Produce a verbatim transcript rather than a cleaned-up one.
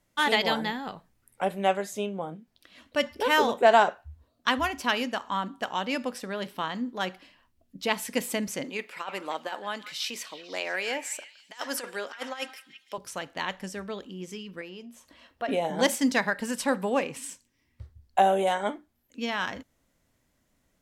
I don't one. know. I've never seen one. But Kel, look that up. I want to tell you the um the audiobooks are really fun. Like Jessica Simpson, you'd probably love that one because she's hilarious. That was a real. I like books like that because they're real easy reads. But yeah. listen to her because it's her voice. Oh yeah. Yeah.